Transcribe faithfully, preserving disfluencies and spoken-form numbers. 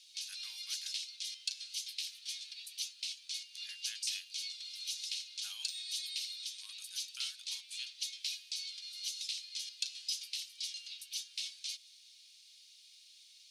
the no button, and that's it. Now go to the third option.